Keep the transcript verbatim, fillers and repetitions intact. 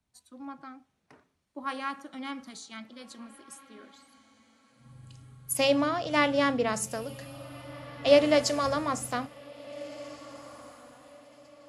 Tutulmadan bu hayatı önem taşıyan ilacımızı istiyoruz. Seyma ilerleyen bir hastalık. Eğer ilacımı alamazsam